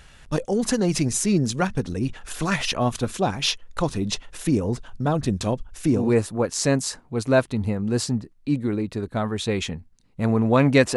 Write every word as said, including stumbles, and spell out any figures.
By alternating scenes rapidly, flash after flash, cottage, field, mountaintop, field. With what sense was left in him, listened eagerly to the conversation. And when one gets